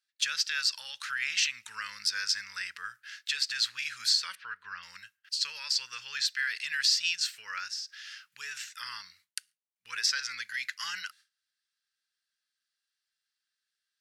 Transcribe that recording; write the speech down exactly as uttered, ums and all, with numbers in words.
Just as all creation groans as in labor, just as we who suffer groan, so also the Holy Spirit intercedes for us with um, what it says in the Greek, un